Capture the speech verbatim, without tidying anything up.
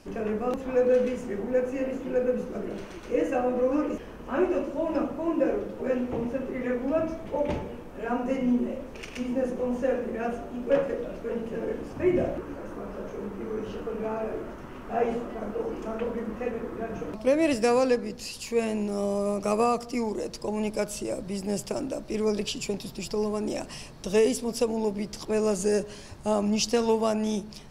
ცვლილებების, რეგულაციის ცვლილებების, მაგრამ ეს ამავდროულად ამიტომ თქო უნდა გქონდა რომ თქვენ კონცენტრირებულად რამდენიმე ბიზნეს კონცერნი რაც იკვეთება თქვენი წევრების მხრიდან, ჩვენი პირველი შეხვედრა არ არის. პრემიერის დავალებით ჩვენ გავააქტიურეთ კომუნიკაცია ბიზნესთან და პირველ რიგში ჩვენთვის მნიშვნელოვანია დღეის მოცემულობით ყველაზე მნიშვნელოვანი